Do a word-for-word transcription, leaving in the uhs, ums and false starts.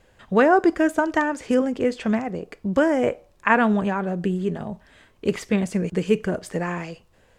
Well, because sometimes healing is traumatic, but I don't want y'all to be, you know, experiencing the, the hiccups that I